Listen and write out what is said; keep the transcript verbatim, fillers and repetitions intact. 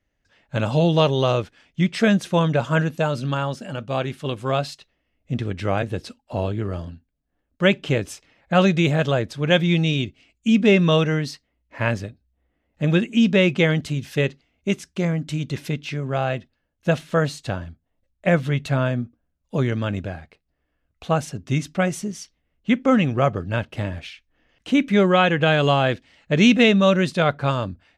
and a whole lot of love, you transformed one hundred thousand miles and a body full of rust into a drive that's all your own. Brake kits, L E D headlights, whatever you need, eBay Motors has it. And with eBay Guaranteed Fit, it's guaranteed to fit your ride the first time, every time, or your money back. Plus, at these prices, you're burning rubber, not cash. Keep your ride or die alive at ebay motors dot com.